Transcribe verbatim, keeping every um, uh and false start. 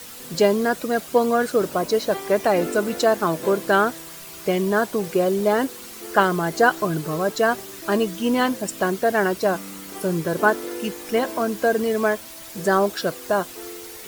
जेन्ना तुवें पंगड सोडपाचे शक्यतायेचो विचार हांव करतां, तेन्ना तूं गेल्ल्यान कामाच्या अणभवाच्या आनी गिन्यान हस्तांतरणाच्या संदर्भांत कितलें अंतर निर्माण जावंक शकता